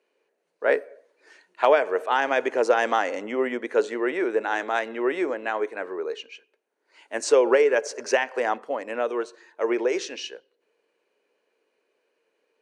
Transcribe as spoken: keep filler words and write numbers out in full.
right? However, if I am I because I am I, and you are you because you are you, then I am I and you are you, and now we can have a relationship. And so, Ray, that's exactly on point. In other words, a relationship